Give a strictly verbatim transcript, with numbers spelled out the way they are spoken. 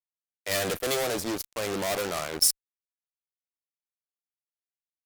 And if anyone has used Playing the Modern Knives,